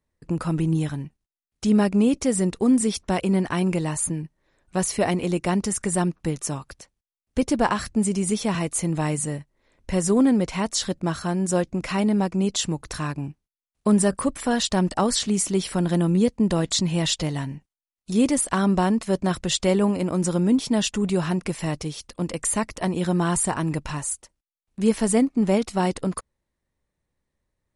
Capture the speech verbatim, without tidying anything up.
kombinieren. Die Magnete sind unsichtbar innen eingelassen, was für ein elegantes Gesamtbild sorgt. Bitte beachten Sie die Sicherheitshinweise. Personen mit Herzschrittmachern sollten keine Magnetschmuck tragen. Unser Kupfer stammt ausschließlich von renommierten deutschen Herstellern. Jedes Armband wird nach Bestellung in unserem Münchner Studio handgefertigt und exakt an Ihre Maße angepasst. Wir versenden weltweit und